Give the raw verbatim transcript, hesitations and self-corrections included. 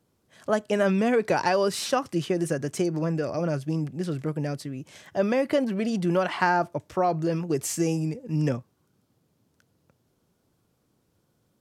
Like in America, I was shocked to hear this at the table when the when I was being this was broken down to me. Americans really do not have a problem with saying no.